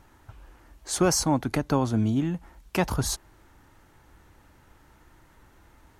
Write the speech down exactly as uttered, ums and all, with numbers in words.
soixante-quatorze mille quatre cents.